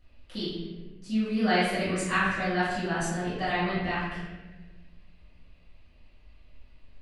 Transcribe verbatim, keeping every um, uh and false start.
Kate, do you realize that it was after I left you last night that I went back